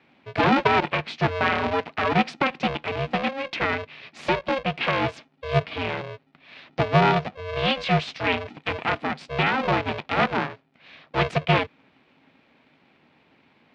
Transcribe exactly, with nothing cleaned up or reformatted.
Don't add extra file without expecting anything in return, simply because you can. The world needs your strength and efforts now more than ever. Once again,